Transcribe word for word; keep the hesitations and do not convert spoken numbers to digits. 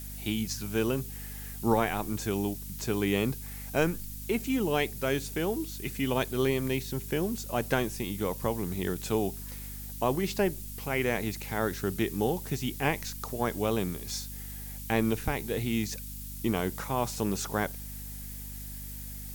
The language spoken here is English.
he's the villain right up until till the end. Um, if you like those films, if you like the Liam Neeson films, I don't think you got a problem here at all. I wish they played out his character a bit more, because he acts quite well in this, and the fact that he's, you know, cast on the scrap